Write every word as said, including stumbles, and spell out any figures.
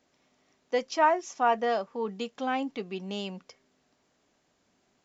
the child's father, who declined to be named